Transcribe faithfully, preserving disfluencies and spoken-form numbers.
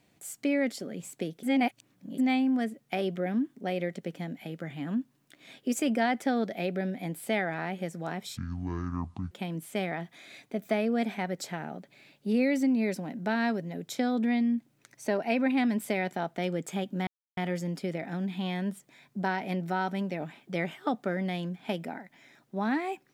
spiritually speaking. His name was Abram, later to become Abraham. You see, God told Abram and Sarai, his wife, she later became Sarah, that they would have a child. Years and years went by with no children. So Abraham and Sarah thought they would take matters into their own hands by involving their, their helper named Hagar. Why?